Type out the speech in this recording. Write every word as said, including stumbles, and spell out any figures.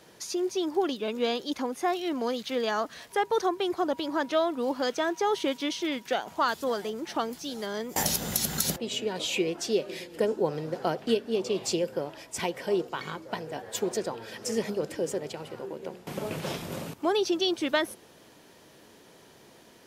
新进护理人员一同参与模拟治疗，在不同病况的病患中，如何将教学知识转化做临床技能。 必须要学界跟我们的呃业业界结合，才可以把它办得出这种，这是很有特色的教学的活动。模拟情境举办。